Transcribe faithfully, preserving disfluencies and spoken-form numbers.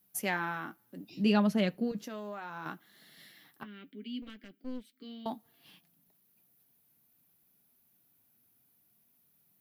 hacia, digamos, Ayacucho, a, a Purímac, a Cusco.